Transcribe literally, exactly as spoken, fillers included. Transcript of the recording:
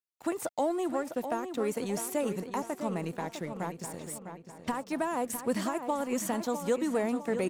Quince only works with factories that use safe and ethical manufacturing practices. Pack your bags with high-quality essentials you'll be wearing for vacation.